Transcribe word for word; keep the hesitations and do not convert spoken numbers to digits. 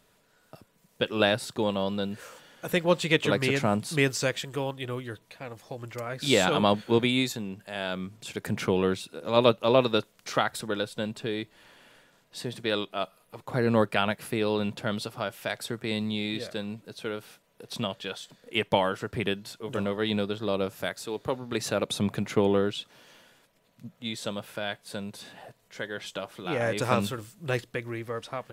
a bit less going on than. I think once you get your main main section going, you know, you're kind of home and dry. Yeah, so. and we'll be using um, sort of controllers. A lot of a lot of the tracks that we're listening to seems to be a, a, a quite an organic feel in terms of how effects are being used, yeah. and it's sort of it's not just eight bars repeated over no. and over. You know, there's a lot of effects. So we'll probably set up some controllers, use some effects, and trigger stuff live. Yeah, to have sort of nice big reverbs happening.